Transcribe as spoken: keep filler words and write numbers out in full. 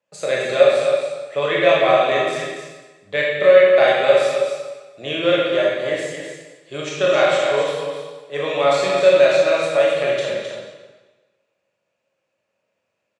Rangers, Florida Marlins, Detroit Tigers, New York Yankees, Houston Astros ଏବଂ Washington ନ୍ୟାସନାଲ୍ସ ପାଇଁ ଖେଳିଛନ୍ତି।